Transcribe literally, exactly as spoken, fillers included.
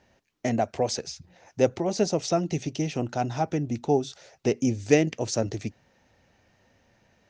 and a process. The process of sanctification can happen because the event of sanctification